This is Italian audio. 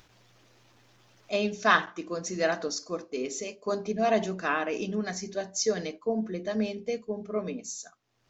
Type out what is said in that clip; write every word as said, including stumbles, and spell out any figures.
È infatti considerato scortese continuare a giocare in una situazione completamente compromessa.